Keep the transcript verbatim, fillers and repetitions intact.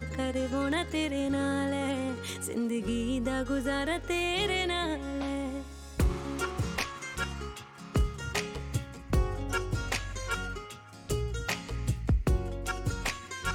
करवाना तेरे नाल है, जिंदगी दा गुजारा तेरे नाल है।